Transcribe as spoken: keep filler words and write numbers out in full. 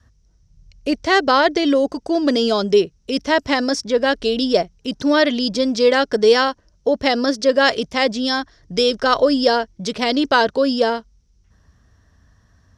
इत्थै बाह्‌र दे लोक घूमने ई औंदे इत्थै फैमस जगह केह्ड़ी ऐ इत्थुआं रिलीजन जेह्ड़ा कदेहा ओह् फैमस जगह इत्थै जि'यां देवका होई आ जखैनी पार्क होई आ